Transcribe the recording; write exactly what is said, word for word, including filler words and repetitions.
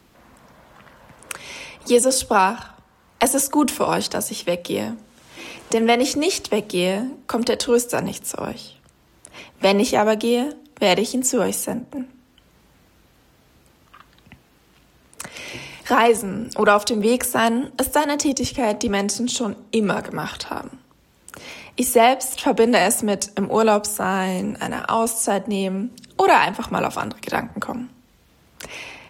Jesus sprach: Es ist gut für euch, dass ich weggehe. Denn wenn ich nicht weggehe, kommt der Tröster nicht zu euch. Wenn ich aber gehe, werde ich ihn zu euch senden. Reisen oder auf dem Weg sein ist eine Tätigkeit, die Menschen schon immer gemacht haben. Ich selbst verbinde es mit im Urlaub sein, eine Auszeit nehmen oder einfach mal auf andere Gedanken kommen.